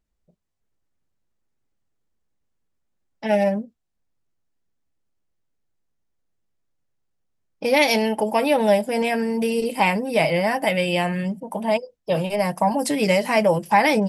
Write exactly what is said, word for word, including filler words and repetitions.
À, ý là em cũng có nhiều người khuyên em đi khám như vậy đấy á, tại vì um, cũng thấy kiểu như là có một chút gì đấy thay đổi khá là